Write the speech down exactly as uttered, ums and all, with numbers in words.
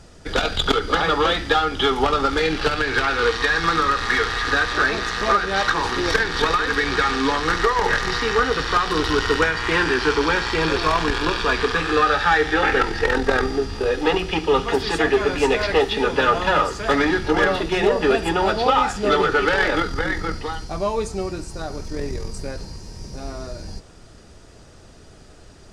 That's good. Bring them right down to one of the main turnings, either at Denman or at Butte. That's right. Well, that's common sense. Well, it should have been done long ago. You see, one of the problems with the West End is that the West End has always looked like a big lot of high buildings, and um, the, many people have considered it to be an extension of downtown. And they used to Once you get into it, you know it's not. There was a very good, very good plan. I've always noticed that with radios, that uh,